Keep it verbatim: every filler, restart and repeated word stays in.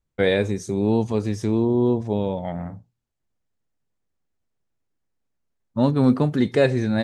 Vea si supo, si supo. Como que muy complicada, si suena